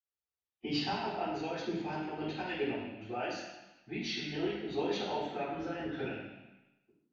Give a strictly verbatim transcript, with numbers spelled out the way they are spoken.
Ich habe an solchen Verhandlungen teilgenommen und weiß, wie schwierig solche Aufgaben sein können.